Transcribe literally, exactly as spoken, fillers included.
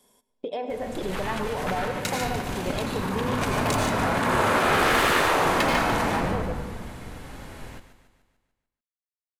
Thì em sẽ dẫn chị đến cái làng lụa đấy, xong rồi chị để em cùng đi, chị bắt đầu em nói